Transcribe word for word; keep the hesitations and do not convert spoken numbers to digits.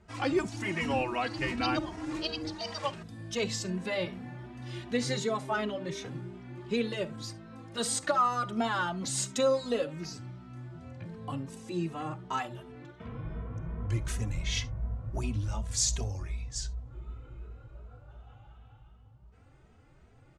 Are you feeling all right, K nine? Inexplicable. Jason Vane, this is your final mission. He lives. The scarred man still lives on Fever Island. Big Finish. We love stories.